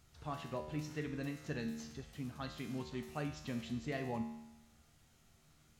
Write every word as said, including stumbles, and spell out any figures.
Partially blocked. Police are dealing with an incident just between High Street and Waterloo Place Junction, C A one.